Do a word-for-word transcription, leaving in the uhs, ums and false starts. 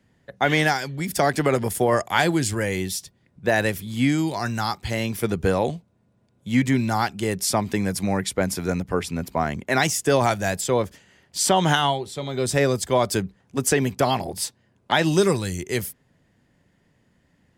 I mean, I, we've talked about it before. I was raised that if you are not paying for the bill, you do not get something that's more expensive than the person that's buying. And I still have that. So if somehow someone goes, hey, let's go out to, let's say, McDonald's, I literally, if